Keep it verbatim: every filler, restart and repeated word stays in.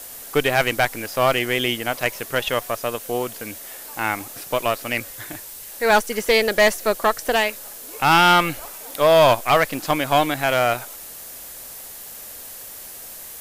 good to have him back in the side. He really, you know, takes the pressure off us other forwards, and um, spotlight's on him. Who else did you see in the best for Crocs today? Um, oh, I reckon Tommy Holman had a